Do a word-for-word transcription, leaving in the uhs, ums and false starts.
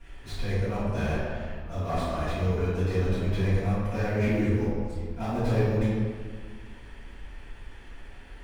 It's taken up there, and last night he ordered the dinner to be taken up there as usual, and the table